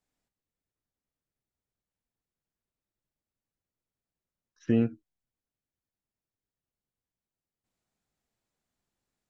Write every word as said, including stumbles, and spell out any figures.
Sim.